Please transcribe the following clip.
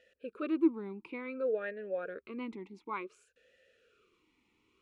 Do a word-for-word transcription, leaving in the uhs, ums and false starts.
He quitted the room, carrying the wine and water, and entered his wife's.